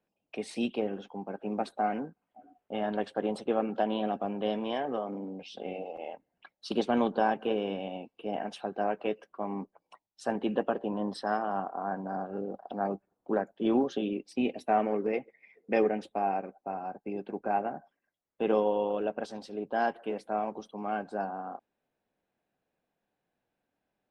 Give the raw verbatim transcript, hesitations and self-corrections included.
que sí que els compartim bastant. Eh, en l'experiència que vam tenir a la pandèmia, doncs eh, sí que es va notar que, que ens faltava aquest com, sentit de pertinença en el, en el col·lectiu. O sigui, sí, estava molt bé veure'ns per, per videotrucada, però la presencialitat que estàvem acostumats a